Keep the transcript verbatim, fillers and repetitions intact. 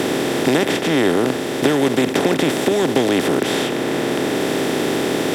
next year there would be twenty-four believers.